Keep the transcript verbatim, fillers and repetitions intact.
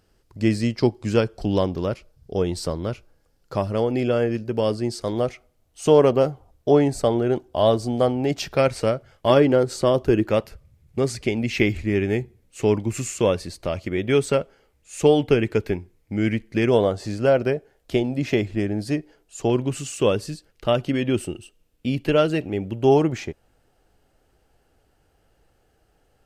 Geziyi çok güzel kullandılar o insanlar. Kahraman ilan edildi bazı insanlar. Sonra da o insanların ağzından ne çıkarsa aynen sağ tarikat nasıl kendi şeyhlerini sorgusuz sualsiz takip ediyorsa, sol tarikatın müritleri olan sizler de kendi şeyhlerinizi sorgusuz sualsiz takip ediyorsunuz. İtiraz etmeyin, bu doğru bir şey.